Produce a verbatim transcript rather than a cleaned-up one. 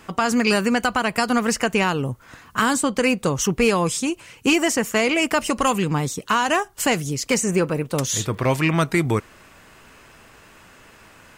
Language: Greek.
Θα πας δηλαδή μετά παρακάτω να βρεις κάτι άλλο. Αν στο τρίτο σου πει όχι, ή δεν σε θέλει ή κάποιο πρόβλημα έχει. Άρα φεύγεις και στις δύο περιπτώσεις. Ε, το πρόβλημα τι μπορεί.